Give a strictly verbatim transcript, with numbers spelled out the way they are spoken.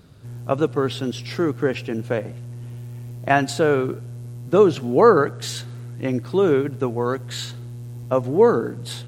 of the person's true Christian faith. And so those works include the works of words.